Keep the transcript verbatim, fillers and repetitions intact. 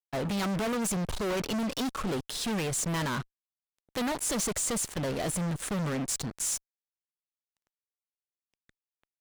the umbrella was employed in an equally curious manner, but not so successfully as in the former instance.